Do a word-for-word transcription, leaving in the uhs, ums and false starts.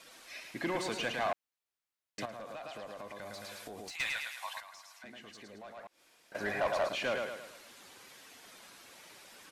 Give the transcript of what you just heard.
You can also check out type up That's Right podcast or T F F podcast. Make sure to give a like. It really helps out the show.